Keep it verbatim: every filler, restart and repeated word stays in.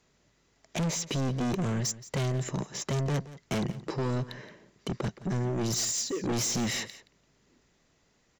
S P D R stands for Standard and Poor's Department Receipt.